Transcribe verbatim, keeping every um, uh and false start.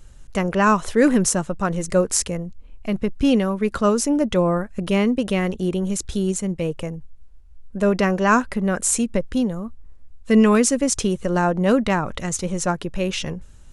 Danglars threw himself upon his goatskin, and Peppino, reclosing the door, again began eating his peas and bacon. Though Danglars could not see Peppino, the noise of his teeth allowed no doubt as to his occupation.